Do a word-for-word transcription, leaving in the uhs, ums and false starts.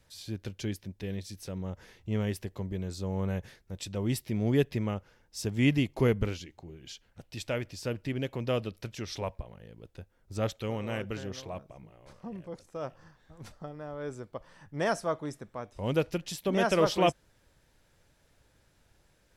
se trče u istim tenisicama, ima iste kombinezone, znači da u istim uvjetima se vidi ko je brži, kužiš. A ti šta bi ti sad, ti bi nekom dao da trči u šlapama, jebate. Zašto je on najbrži u šlapama? Pa šta? Pa nema veze, pa nema svako iste patike. Pa onda trči sto metara u šlapama.